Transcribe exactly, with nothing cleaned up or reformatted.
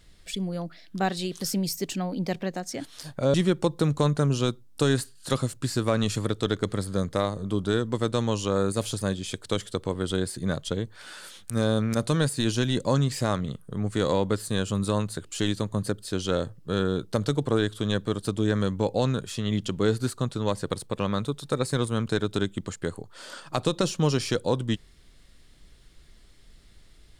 przyjmują bardziej pesymistyczną interpretację? Dziwię pod tym kątem, że to jest trochę wpisywanie się w retorykę prezydenta Dudy, bo wiadomo, że zawsze znajdzie się ktoś, kto powie, że jest inaczej. Natomiast jeżeli oni sami, mówię o obecnie rządzących, przyjęli tą koncepcję, że y, tamtego projektu nie procedujemy, bo on się nie liczy, bo jest dyskontynuacja prac parlamentu, to teraz nie rozumiem tej retoryki pośpiechu. A to też może się odbić